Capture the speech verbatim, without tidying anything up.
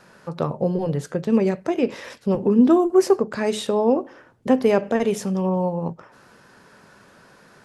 とは思うんですけど、でもやっぱりその運動不足解消だとやっぱりその